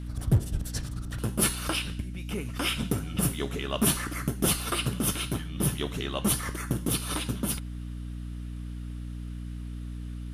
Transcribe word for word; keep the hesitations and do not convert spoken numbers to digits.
B B K, Yo Caleb, Yo Caleb.